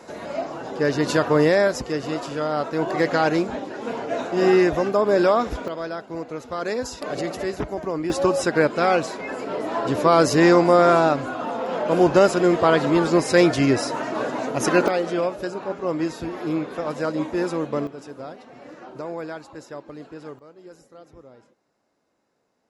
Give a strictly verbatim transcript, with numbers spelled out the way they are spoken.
que a gente já conhece, que a gente já tem um carinho. E vamos dar o melhor, trabalhar com transparência. A gente fez um compromisso, todos os secretários, de fazer uma, uma mudança no Pará de Minas nos cem dias. A Secretaria de Obras fez um compromisso em fazer a limpeza urbana da cidade, dar um olhar especial para a limpeza urbana e as estradas rurais.